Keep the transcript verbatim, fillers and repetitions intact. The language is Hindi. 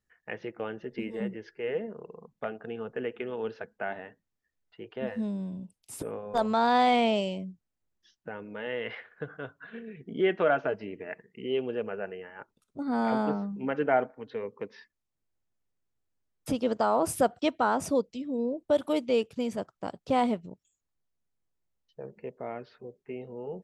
ऐसी कौन सी चीज है हम्म जिसके पंख नहीं होते लेकिन वो उड़ सकता है? ठीक है। हम्म तो समय। समय। ये थोड़ा सा अजीब है, ये मुझे मजा नहीं आया। अब कुछ हाँ मजेदार पूछो कुछ। ठीक है, बताओ। सबके पास होती हूँ पर कोई देख नहीं सकता, क्या है वो? सबके पास होती हूँ